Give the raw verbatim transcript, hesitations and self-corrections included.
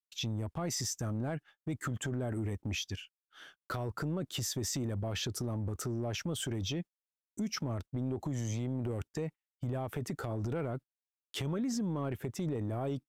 için yapay sistemler ve kültürler üretmiştir. Kalkınma kisvesiyle başlatılan batılılaşma süreci üç Mart bin dokuz yüz yirmi dört'te hilafeti kaldırarak Kemalizm marifetiyle laik